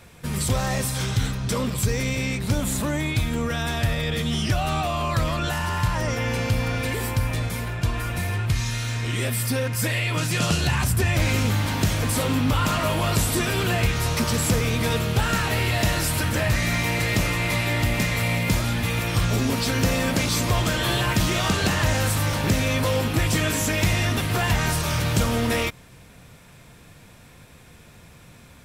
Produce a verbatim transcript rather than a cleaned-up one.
Don't take the free ride in your own life. If today was your last day and tomorrow was too late, could you say goodbye to yesterday? Or would you live each moment like your last? Leave old pictures in the past. Don't hate